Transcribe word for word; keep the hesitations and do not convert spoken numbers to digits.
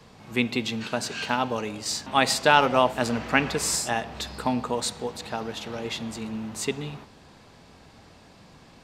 Vintage and classic car bodies. I started off as an apprentice at Concourse Sports Car Restorations in Sydney.